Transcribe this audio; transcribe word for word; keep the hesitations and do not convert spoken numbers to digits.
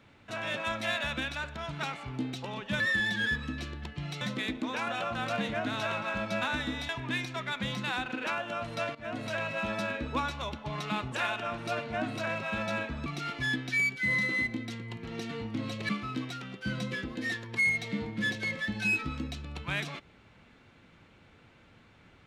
No quiere ver las cosas, oye, qué cosa tan linda. Hay un lindo caminar, ya yo sé que se debe, cuando por la tarde, ya yo sé que se debe.